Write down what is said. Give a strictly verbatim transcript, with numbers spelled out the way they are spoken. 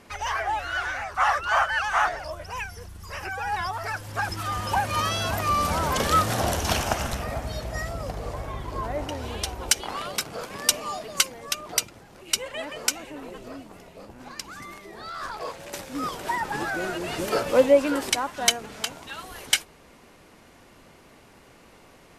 Are they going to stop right over there?